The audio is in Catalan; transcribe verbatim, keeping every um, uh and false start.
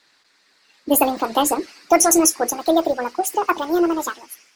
Des de la infantesa, tots els nascuts en aquella tribu lacustre aprenien a manejar-los.